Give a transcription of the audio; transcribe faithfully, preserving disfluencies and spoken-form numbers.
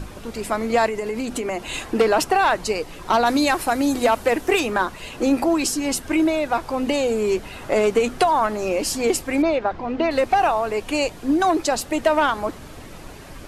Tutti i familiari delle vittime della strage, alla mia famiglia per prima, in cui si esprimeva con dei, eh, dei toni e si esprimeva con delle parole che non ci aspettavamo.